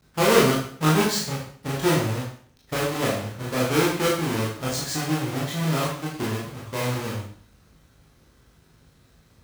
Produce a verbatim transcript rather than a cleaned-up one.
However, on this occasion, Cagliari, and by very careful work, I succeeded in reaching out the kid and crawling in.